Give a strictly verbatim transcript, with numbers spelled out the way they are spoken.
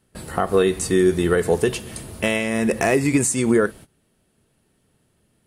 properly to the right voltage. And as you can see, we are